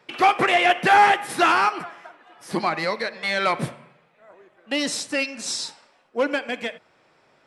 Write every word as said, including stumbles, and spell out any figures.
Come play your third song. Somebody, you'll get nailed up. These things will make me get